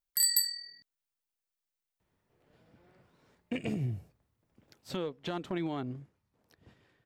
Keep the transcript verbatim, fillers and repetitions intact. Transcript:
So, John twenty-one.